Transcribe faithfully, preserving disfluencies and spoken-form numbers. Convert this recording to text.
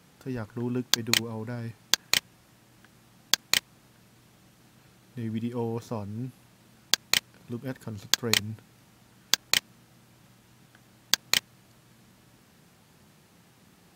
ถ้าอยากรู้ลึกไปดูเอาได้ในวิดีโอสอน look at constraint